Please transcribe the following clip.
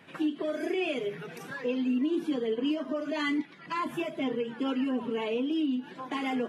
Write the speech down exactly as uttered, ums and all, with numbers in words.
y correr el inicio del río Jordán hacia territorio israelí para los